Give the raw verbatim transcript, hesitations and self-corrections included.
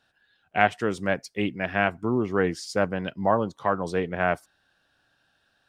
Astros, Mets, eight and a half. Brewers, Rays, seven. Marlins, Cardinals, eight and a half.